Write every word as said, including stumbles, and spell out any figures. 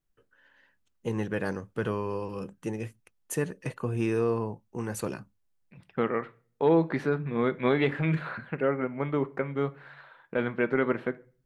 en el verano, pero tiene que ser escogido una sola. Qué horror. O quizás me voy, me voy viajando alrededor del mundo buscando la temperatura perfecta.